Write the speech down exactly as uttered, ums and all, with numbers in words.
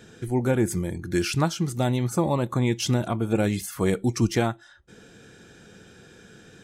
wulgaryzmy, gdyż naszym zdaniem są one konieczne, aby wyrazić swoje uczucia,